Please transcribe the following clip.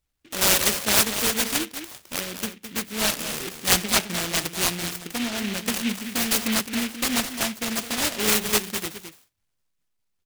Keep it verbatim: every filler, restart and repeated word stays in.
E, Esra'da söylediği e, biz bizi yani bir hakkında olmadı planlamıştık ama olmadı. Bizden yakın etmekle maçtan sonra kadar öğrenebiliriz.